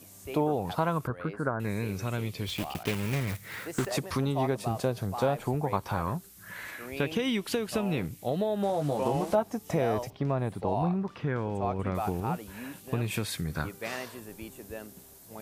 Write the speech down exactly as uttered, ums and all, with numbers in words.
또 사랑을 베풀 줄 아는 사람이 될 수 있기 때문에 그 집 분위기가 진짜 진짜 좋은 것 같아요. 자, 케이 육사육삼 님, 어머어머어머 너무 따뜻해, 듣기만 해도 너무 행복해요 라고 보내주셨습니다.